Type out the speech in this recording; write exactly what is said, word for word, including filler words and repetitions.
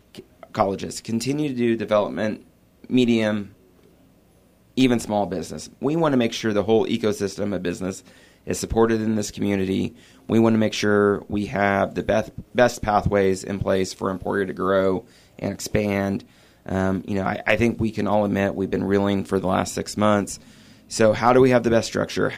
c- colleges. Continue to do development, medium, even small business. We want to make sure the whole ecosystem of business is supported in this community. We want to make sure we have the best best pathways in place for Emporia to grow and expand. Um, you know, I, I think we can all admit we've been reeling for the last six months. So how do we have the best structure?